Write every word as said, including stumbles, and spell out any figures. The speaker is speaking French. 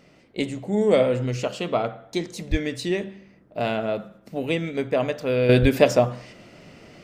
Et du coup, heu, je me cherchais, bah, quel type de métier, heu, pourrait me permettre, heu, de faire ça.